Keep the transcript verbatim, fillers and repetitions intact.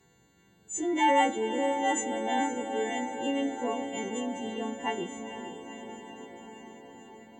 Sundara Julius Manasipuran Irin Kong and Lim Ti Yong Khalif.